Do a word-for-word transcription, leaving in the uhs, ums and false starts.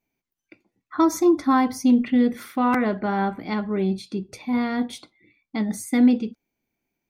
Housing types include far above average detached and semi-detached